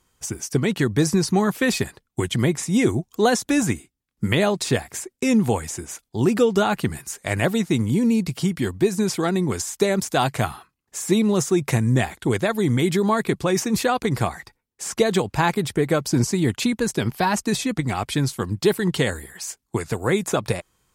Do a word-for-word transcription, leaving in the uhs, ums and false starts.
to make your business more efficient, which makes you less busy. Mail checks, invoices, legal documents, and everything you need to keep your business running with Stamps dot com. Seamlessly connect with every major marketplace and shopping cart. Schedule package pickups and see your cheapest and fastest shipping options from different carriers with rates up to